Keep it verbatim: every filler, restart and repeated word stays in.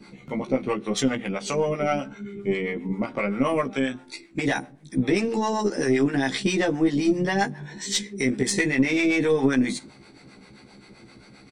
¿Cómo están tus actuaciones en la zona? Eh, ¿Más para el norte? Mira, vengo de una gira muy linda. Empecé en enero, bueno,